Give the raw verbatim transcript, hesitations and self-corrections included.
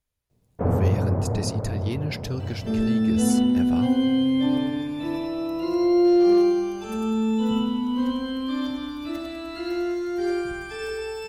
Während des Italienisch-Türkischen Krieges erwarb